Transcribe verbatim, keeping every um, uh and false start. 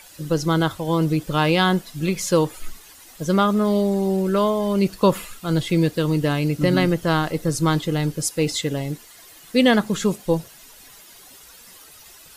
בזמן האחרון והתראיינת בלי סוף, אז אמרנו לא נתקוף אנשים יותר מדי, ניתן mm-hmm. להם את, ה, את הזמן שלהם, את הספייס שלהם, והנה אנחנו שוב פה.